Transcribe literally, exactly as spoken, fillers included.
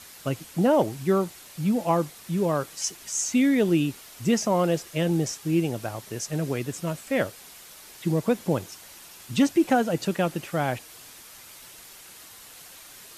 Like, no, you're you are you are serially dishonest and misleading about this in a way that's not fair. Two more quick points. Just because I took out the trash